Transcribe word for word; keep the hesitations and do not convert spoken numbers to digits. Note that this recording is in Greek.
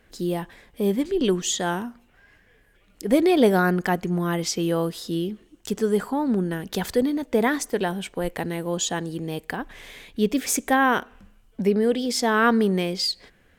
Ε, δεν μιλούσα, δεν έλεγα αν κάτι μου άρεσε ή όχι και το δεχόμουν. Και αυτό είναι ένα τεράστιο λάθος που έκανα εγώ σαν γυναίκα, γιατί φυσικά δημιούργησα άμυνες